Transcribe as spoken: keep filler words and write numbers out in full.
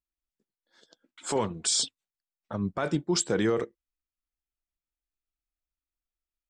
Fons, amb pati posterior.